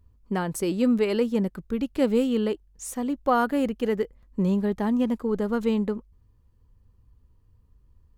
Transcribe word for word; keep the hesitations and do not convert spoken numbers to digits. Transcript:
நான் செய்யும் வேலை எனக்கு பிடிக்கவே இல்லை, சலிப்பாக இருக்கிறது. நீங்கள் தான் எனக்கு உதவ வேண்டும்.